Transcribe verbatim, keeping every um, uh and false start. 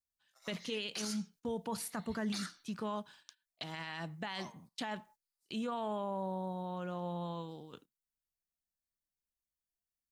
perché è un po' post-apocalittico. Eh, beh, cioè io lo